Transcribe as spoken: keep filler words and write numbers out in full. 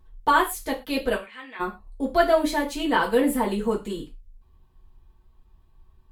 पाच टक्के प्रौढांना उपदंशाची लागण झाली होती.